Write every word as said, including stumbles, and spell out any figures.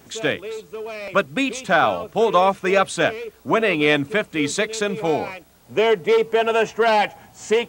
stakes. But Beach Towel pulled off the upset, winning in fifty-six and four. They're deep into the stretch. Seek